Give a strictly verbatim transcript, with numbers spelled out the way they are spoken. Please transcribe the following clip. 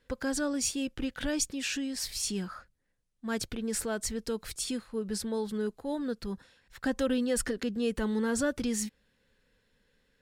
показалась ей прекраснейшей из всех. Мать принесла цветок в тихую безмолвную комнату, в которой несколько дней тому назад резв...